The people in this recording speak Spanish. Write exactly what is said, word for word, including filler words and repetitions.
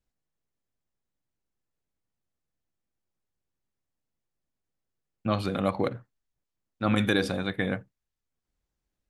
No sé, no lo jugué. No me interesa esa que era.